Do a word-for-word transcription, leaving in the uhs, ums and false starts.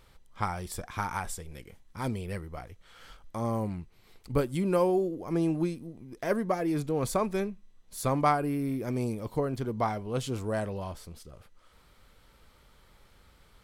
how I say, how I say nigga. I mean everybody. Um, but you know, I mean, we everybody is doing something. Somebody, I mean, according to the Bible, let's just rattle off some stuff.